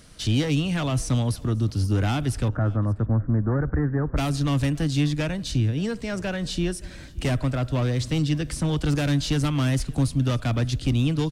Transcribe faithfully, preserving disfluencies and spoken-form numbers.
E aí, em relação aos produtos duráveis, que é o caso da nossa consumidora, prevê o prazo de noventa dias de garantia. Ainda tem as garantias, que é a contratual e a estendida, que são outras garantias a mais que o consumidor acaba adquirindo ou